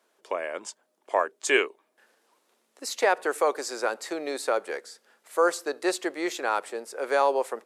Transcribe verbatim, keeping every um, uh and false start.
Plans, Part two. This chapter focuses on two new subjects. First, the distribution options available from